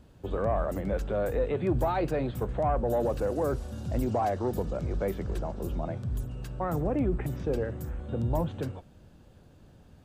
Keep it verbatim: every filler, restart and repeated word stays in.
There are. I mean, that, uh, if you buy things for far below what they're worth and you buy a group of them, you basically don't lose money. Warren, what do you consider the most important